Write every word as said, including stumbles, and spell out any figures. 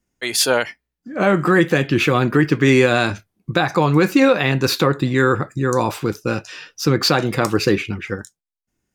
you, sir? Oh, great. Thank you, Sean. Great to be uh, back on with you and to start the year year off with uh, some exciting conversation, I'm sure.